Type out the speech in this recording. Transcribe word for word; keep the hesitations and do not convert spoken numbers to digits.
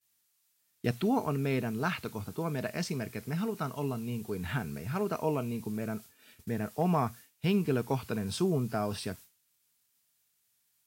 Ja tuo on meidän lähtökohta, tuo on meidän esimerkki, että me halutaan olla niin kuin hän. Me ei haluta olla niin kuin meidän, meidän oma henkilökohtainen suuntaus ja